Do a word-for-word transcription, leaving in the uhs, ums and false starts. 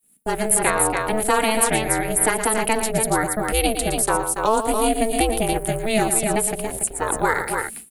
Levin scowled, and without answering her, he sat down again to his work, repeating to himself all that he had been thinking of the real significance of that work.